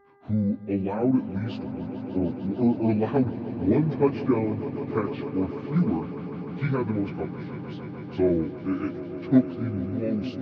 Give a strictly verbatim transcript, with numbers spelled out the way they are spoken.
who allowed at least, or, or, or allowed one touchdown catch or fewer, he had the most coverage. So it, it took the most